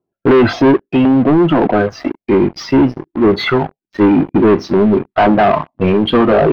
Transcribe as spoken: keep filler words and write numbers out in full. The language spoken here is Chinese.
律师因工作关系与妻子入秋及一对子女搬到梅州的